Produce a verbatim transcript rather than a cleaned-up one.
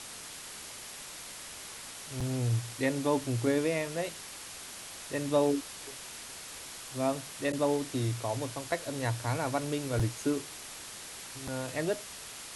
Ừm, Đen Vâu cùng quê với em đấy. Đen Vâu, vâng, Đen Vâu thì có một phong cách âm nhạc khá là văn minh và lịch sự. Ờ, em rất